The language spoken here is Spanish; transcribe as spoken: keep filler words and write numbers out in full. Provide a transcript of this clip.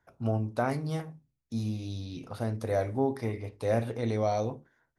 montaña y, o sea, entre algo que, que esté ar- elevado